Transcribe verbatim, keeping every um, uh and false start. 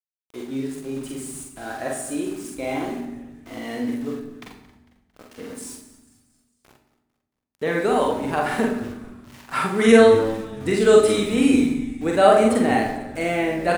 It used A T S C scan, and it looked, okay, let's, there we go. You have a real digital T V without internet, and the